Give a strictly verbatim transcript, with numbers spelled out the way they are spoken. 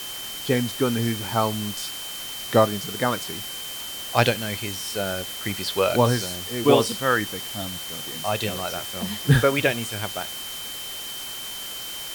James Gunn, who helmed Guardians of the Galaxy. I don't know his uh, previous work. Well, his, so. it Will's was a very big fan of Guardians. I didn't like that film, but we don't need to have that